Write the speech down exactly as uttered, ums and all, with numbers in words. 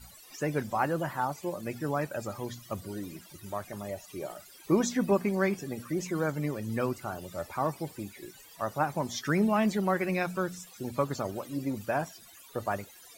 Say goodbye to the hassle and make your life as a host a breeze with Mark M I S T R. Boost your booking rates and increase your revenue in no time with our powerful features. Our platform streamlines your marketing efforts so you can focus on what you do best, providing